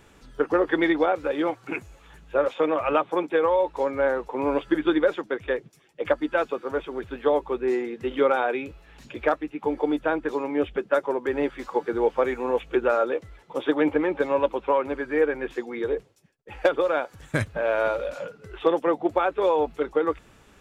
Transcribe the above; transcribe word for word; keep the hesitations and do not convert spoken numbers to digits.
Per quello che mi riguarda, io sono, la affronterò con, con uno spirito diverso, perché è capitato attraverso questo gioco dei, degli orari che capiti concomitante con un mio spettacolo benefico che devo fare in un ospedale, conseguentemente non la potrò né vedere né seguire, e allora eh, sono preoccupato per quello che